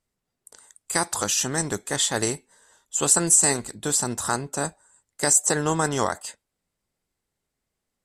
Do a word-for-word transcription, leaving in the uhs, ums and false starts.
quatre chemin de Cachalet, soixante-cinq, deux cent trente, Castelnau-Magnoac